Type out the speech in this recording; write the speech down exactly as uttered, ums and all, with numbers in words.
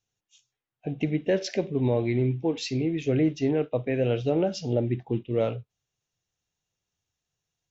Activitats que promoguin, impulsin i visualitzin el paper de les dones en l'àmbit cultural.